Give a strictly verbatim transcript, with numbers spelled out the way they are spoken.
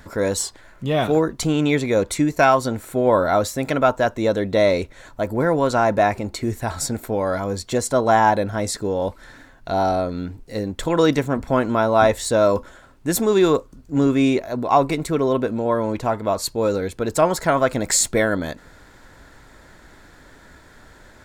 Chris. Yeah. fourteen years ago, two thousand four. I was thinking about that the other day. Like, where was I back in two thousand four? I was just a lad in high school, um, and totally different point in my life. So this movie, movie, I'll get into it a little bit more when we talk about spoilers, but it's almost kind of like an experiment.